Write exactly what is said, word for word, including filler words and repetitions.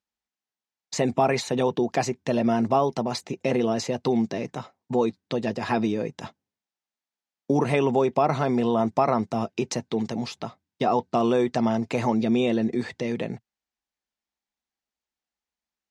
Sen parissa joutuu käsittelemään valtavasti erilaisia tunteita, voittoja ja häviöitä. Urheilu voi parhaimmillaan parantaa itsetuntemusta ja auttaa löytämään kehon ja mielen yhteyden.